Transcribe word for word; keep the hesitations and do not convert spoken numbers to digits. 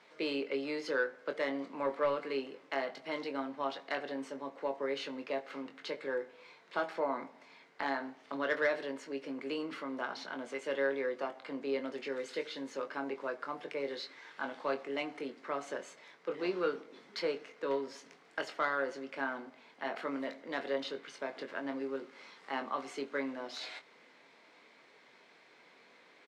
be a user, but then more broadly, uh, depending on what evidence and what cooperation we get from the particular platform, um, and whatever evidence we can glean from that, and as I said earlier, that can be in other jurisdictions, so it can be quite complicated and a quite lengthy process. But we will take those as far as we can uh, from an, an evidential perspective, and then we will um, obviously bring that